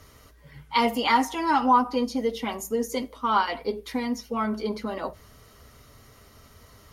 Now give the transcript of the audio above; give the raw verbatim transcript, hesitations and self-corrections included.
As the astronaut walked into the translucent pod, it transformed into an open.